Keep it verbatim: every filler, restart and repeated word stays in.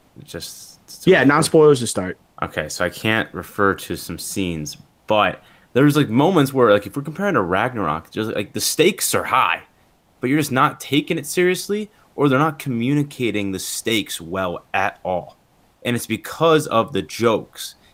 Just yeah, non-spoilers to start. Okay, so I can't refer to some scenes, but there's like moments where, like, if we're comparing to Ragnarok, just like the stakes are high, but you're just not taking it seriously, or they're not communicating the stakes well at all. And it's because of the jokes.